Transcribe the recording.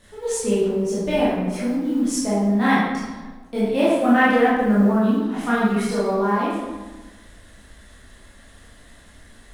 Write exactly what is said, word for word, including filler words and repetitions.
In the stable is a bear with whom you must spend the night. And if, when I get up in the morning, I find you still alive,